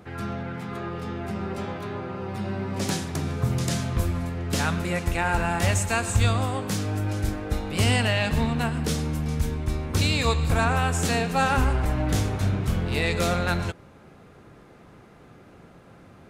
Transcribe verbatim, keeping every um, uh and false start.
Cambia cada estación, viene una y otra se va. Llegó la noche.